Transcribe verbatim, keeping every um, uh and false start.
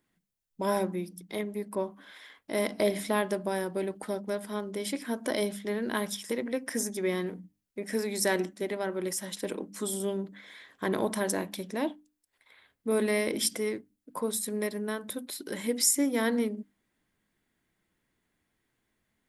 Baya büyük. En büyük o. E, elfler de baya böyle kulakları falan değişik. Hatta elflerin erkekleri bile kız gibi yani. Kız güzellikleri var, böyle saçları upuzun. Hani o tarz erkekler. Böyle işte kostümlerinden tut hepsi yani